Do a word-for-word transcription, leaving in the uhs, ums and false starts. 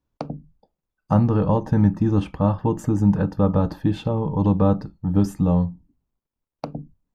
Andere Orte mit dieser Sprachwurzel sind etwa Bad Fischau oder Bad Vöslau.